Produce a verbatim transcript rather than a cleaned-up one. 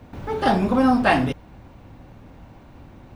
ไม่แต่งมึงก็ไม่ต้องแต่งดิ